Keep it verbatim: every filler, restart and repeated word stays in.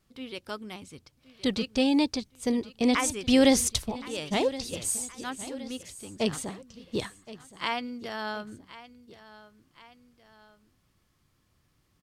We recognize it. To retain it it's in, in its it purest is. form, yes. right? Yes. yes. Not yes. to mix things Exactly, up. yeah. Exactly. And, um, and um,